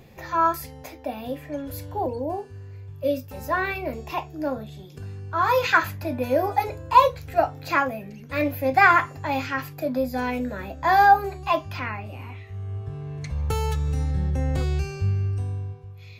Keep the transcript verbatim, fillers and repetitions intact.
task today from school is design and technology. I have to do an egg drop challenge, and for that I have to design my own egg carrier.